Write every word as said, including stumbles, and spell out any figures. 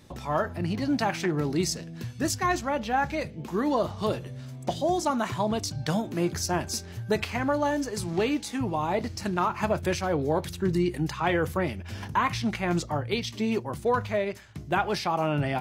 apart, and he didn't actually release it. This guy's red jacket grew a hood. The holes on the helmets don't make sense. The camera lens is way too wide to not have a fisheye warp through the entire frame. Action cams are H D or four K. That was shot on an A I